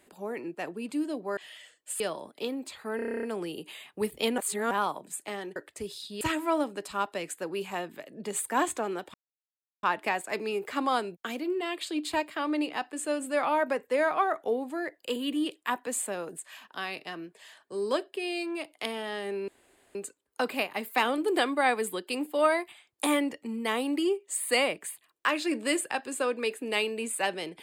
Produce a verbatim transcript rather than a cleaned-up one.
important that we do the work skill internally within ourselves and work to heal several of the topics that we have discussed on the podcast. I mean, come on. I didn't actually check how many episodes there are, but there are over eighty episodes. I am looking and okay, I found the number I was looking for and ninety-six. Actually, this episode makes ninety-seven.